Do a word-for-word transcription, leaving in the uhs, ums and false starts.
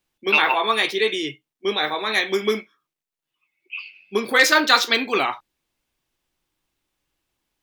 มึงหมายความว่าไงคิดได้ดีมึงหมายความว่าไงมึงมึงมึง question judgment กูเหรอ